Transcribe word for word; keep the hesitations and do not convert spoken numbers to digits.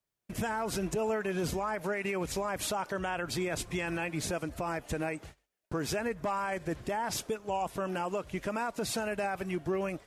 thousand Dillard. It is live radio. It's live Soccer Matters, E S P N ninety-seven point five tonight. Presented by the Daspit Law Firm. Now, look, you come out to Senate Avenue Brewing,